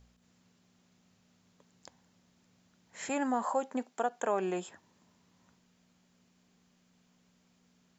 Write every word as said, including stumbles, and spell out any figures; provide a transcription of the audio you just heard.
фильм охотник про троллей